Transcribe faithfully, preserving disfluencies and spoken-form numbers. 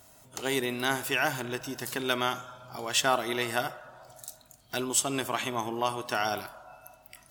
غير النافعة التي تكلم أو أشار إليها المصنف رحمه الله تعالى.